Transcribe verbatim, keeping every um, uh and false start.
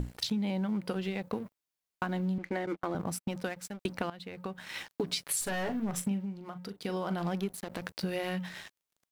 patří nejenom to, že jako pánevním dnem, ale vlastně to, jak jsem říkala, že jako učit se vlastně vnímat to tělo a naladit se, tak to je